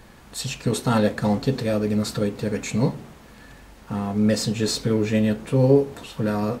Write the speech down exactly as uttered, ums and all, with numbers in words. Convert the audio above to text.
Всички останали акаунти трябва да ги настроите ръчно. Messages приложението позволява